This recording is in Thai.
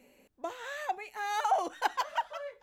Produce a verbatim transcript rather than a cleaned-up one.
บ้าไม่เอา